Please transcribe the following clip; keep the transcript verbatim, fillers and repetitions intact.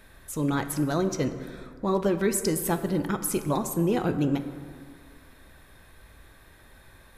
Newcastle Knights in Wellington, while the Roosters suffered an upset loss in their opening match.